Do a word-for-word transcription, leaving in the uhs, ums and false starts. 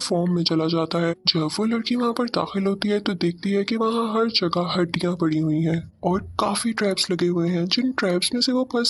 Form में चला जाता है। जब वो लड़की वहाँ पर दाखिल होती है तो देखती है कि वहाँ हर जगह हड्डियाँ पड़ी हुई हैं और काफ़ी ट्रैप्स लगे हुए हैं, जिन ट्रैप्स में से वो फंस